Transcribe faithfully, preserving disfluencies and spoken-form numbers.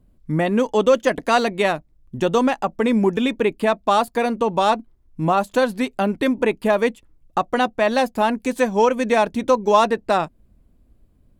ਮੈਨੂੰ ਉਦੋਂ ਝਟਕਾ ਲੱਗਿਆ ਜਦੋਂ ਮੈਂ ਆਪਣੀ ਮੁੱਢਲੀ ਪ੍ਰੀਖਿਆ ਪਾਸ ਕਰਨ ਤੋਂ ਬਾਅਦ ਮਾਸਟਰਜ਼ ਦੀ ਅੰਤਿਮ ਪ੍ਰੀਖਿਆ ਵਿੱਚ ਆਪਣਾ ਪਹਿਲਾ ਸਥਾਨ ਕਿਸੇ ਹੋਰ ਵਿਦਿਆਰਥੀ ਤੋਂ ਗੁਆ ਦਿੱਤਾ।